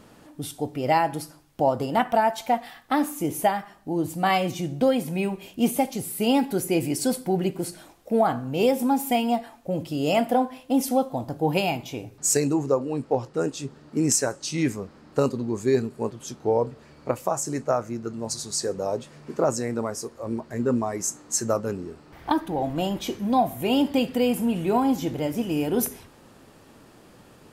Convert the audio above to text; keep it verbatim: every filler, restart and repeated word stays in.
Os cooperados podem, na prática, acessar os mais de dois mil e setecentos serviços públicos com a mesma senha com que entram em sua conta corrente. Sem dúvida alguma, importante iniciativa, tanto do governo quanto do Cicobi, para facilitar a vida da nossa sociedade e trazer ainda mais, ainda mais cidadania. Atualmente, noventa e três milhões de brasileiros